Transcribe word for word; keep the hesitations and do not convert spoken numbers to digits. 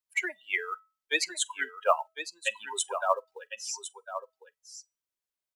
After a year, business grew dull, business and he was without a place. And he was without a place.